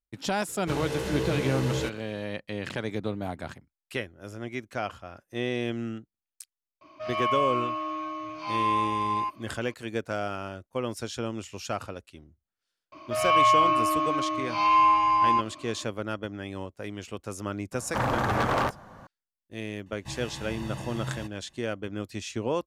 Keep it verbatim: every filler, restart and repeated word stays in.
תשע עשרה אני רואה את זה אפילו יותר היגיון מאשר חלק גדול מהאג"חים. כן, אז אני אגיד ככה. בגדול, נחלק רגע את כל הנושא שלנו לשלושה חלקים. נושא ראשון זה סוג המשקיע. האם המשקיע יש הבנה במניות, האם יש לו את הזמן להתעסק במניות, בהקשר של האם נכון לכם להשקיע במניות ישירות,